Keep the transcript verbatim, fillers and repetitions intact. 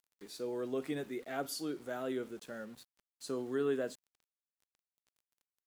So we're looking at the absolute value of the terms. So really that's